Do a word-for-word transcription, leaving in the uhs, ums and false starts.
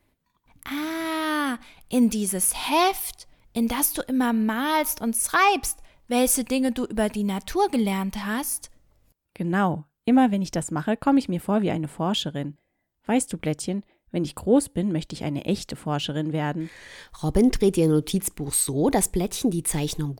Ah, in dieses Heft, in das du immer malst und schreibst, welche Dinge du über die Natur gelernt hast? Genau, immer wenn ich das mache, komme ich mir vor wie eine Forscherin. Weißt du, Blättchen, wenn ich groß bin, möchte ich eine echte Forscherin werden. Robin dreht ihr Notizbuch so, dass Blättchen die Zeichnung